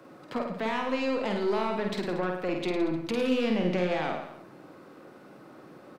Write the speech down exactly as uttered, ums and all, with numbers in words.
put value and love into the work they do day in and day out.